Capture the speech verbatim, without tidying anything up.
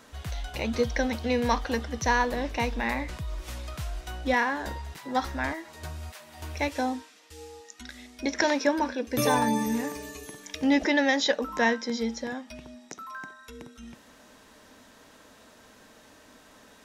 Kijk, dit kan ik nu makkelijk betalen. Kijk maar. Ja, wacht maar. Kijk dan. Dit kan ik heel makkelijk betalen nu. Hè? Nu kunnen mensen ook buiten zitten.